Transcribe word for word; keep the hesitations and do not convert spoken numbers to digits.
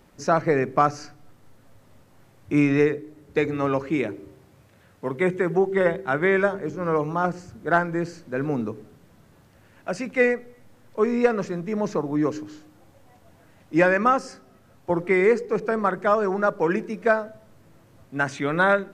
mensaje de paz y de tecnología, porque este buque a vela es uno de los más grandes del mundo. Así que hoy día nos sentimos orgullosos. Y además, porque esto está enmarcado en una política nacional